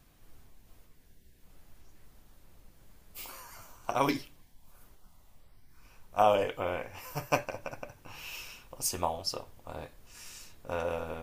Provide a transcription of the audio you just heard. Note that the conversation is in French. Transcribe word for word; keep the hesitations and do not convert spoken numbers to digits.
Ah oui. Ah ouais, ouais. Ouais. Oh, c'est marrant ça. Ouais. Euh,